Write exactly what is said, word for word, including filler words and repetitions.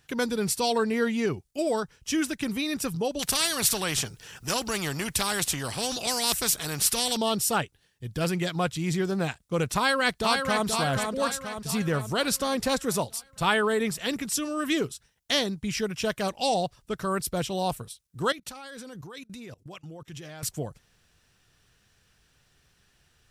Recommended installer near you. Or choose the convenience of mobile tire installation. They'll bring your new tires to your home or office and install them on site. It doesn't get much easier than that. Go to Tire Rack dot com slash sports to see their Vredestein test results, tire ratings, and consumer reviews. And be sure to check out all the current special offers. Great tires and a great deal. What more could you ask for?